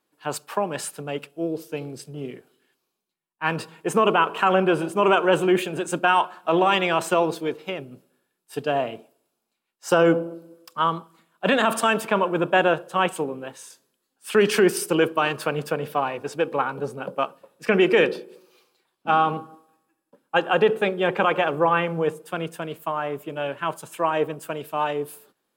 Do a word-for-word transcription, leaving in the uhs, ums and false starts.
has promised to make all things new. And it's not about calendars, it's not about resolutions, it's about aligning ourselves with him today. So um, I didn't have time to come up with a better title than this. Three Truths to Live By in twenty twenty-five. It's a bit bland, isn't it? But it's going to be good. Um, I, I did think, you know, could I get a rhyme with twenty twenty-five? You know, how to thrive in twenty-five?